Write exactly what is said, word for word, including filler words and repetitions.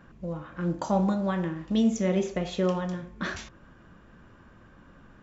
!wah! uncommon one ah means very special one ah